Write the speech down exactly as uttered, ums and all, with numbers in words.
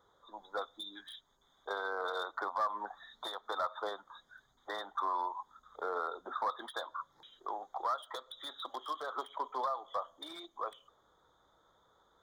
com desafios uh, que vamos ter pela frente dentro uh, dos próximos tempos. Eu acho que é preciso, sobretudo, é reestruturar o partido.